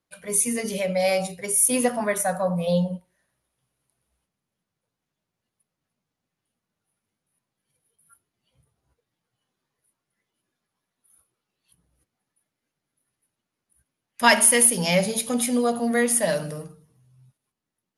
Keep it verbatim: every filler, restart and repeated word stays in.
precisa de remédio, precisa conversar com alguém. Pode ser assim, aí a gente continua conversando.